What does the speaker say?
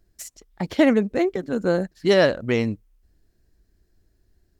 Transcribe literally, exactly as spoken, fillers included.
I can't even think. It was a... Yeah, I mean,